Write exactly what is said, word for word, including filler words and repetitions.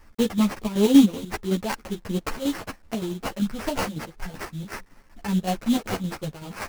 It must by all means be adapted to the taste, age and professions of persons, and their connections with us,